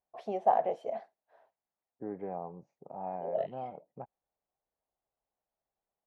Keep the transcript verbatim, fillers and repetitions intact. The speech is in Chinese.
披萨这些。是这样子，哎，那那。